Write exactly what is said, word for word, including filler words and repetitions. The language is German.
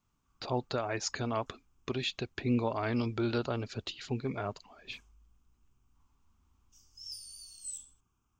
Taut der Eiskern ab, bricht der Pingo ein und bildet eine Vertiefung im Erdreich.